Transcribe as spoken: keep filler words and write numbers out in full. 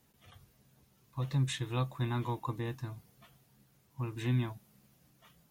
"Potem przywlokły nagą kobietę, olbrzymią."